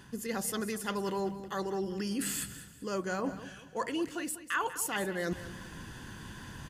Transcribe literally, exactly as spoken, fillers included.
You can see how some of these have a little, our little leaf logo, or any place outside of Anthem.